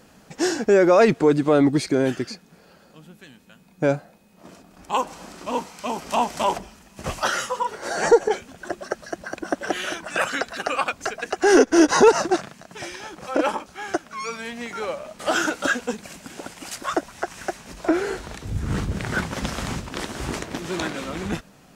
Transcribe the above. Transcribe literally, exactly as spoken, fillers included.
ei, aga iPodi paneme kuskile näiteks. Oh, see filmib või? Jah. Au, au, au, au, au. See on nii kõva. See on nalja.